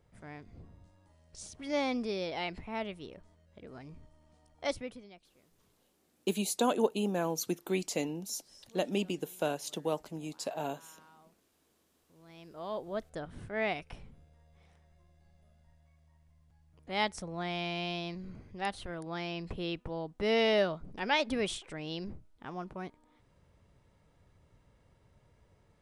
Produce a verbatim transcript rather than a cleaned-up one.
Front. Splendid. I'm proud of you, little one. Let's move to the next room. If you start your emails with greetings, let me be the first to welcome you to Earth. Lame. Oh, what the frick? That's lame. That's for lame people. Boo. I might do a stream at one point.